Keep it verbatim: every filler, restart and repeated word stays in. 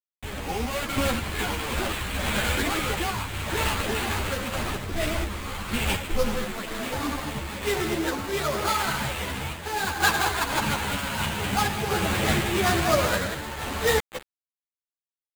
Giving you real high! I'm going to take the N-word!